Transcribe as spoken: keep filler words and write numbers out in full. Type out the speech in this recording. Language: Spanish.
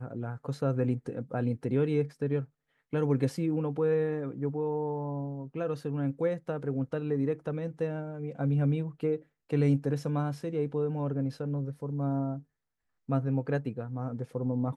las cosas del, inte- al interior y exterior. Claro, porque así uno puede, yo puedo, claro, hacer una encuesta, preguntarle directamente a, mi- a mis amigos qué, qué les interesa más hacer y ahí podemos organizarnos de forma más democrática, más, de forma más